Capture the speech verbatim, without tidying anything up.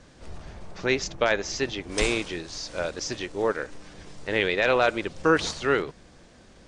placed by the Psijic mages, uh, the Psijic Order. And anyway, that allowed me to burst through.